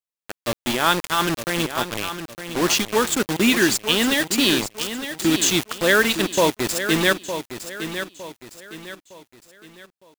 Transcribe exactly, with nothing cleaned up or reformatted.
of Beyond Common Training Company, where she works with leaders and their teams to achieve clarity and focus in their focus in their focus in their focus in their focus.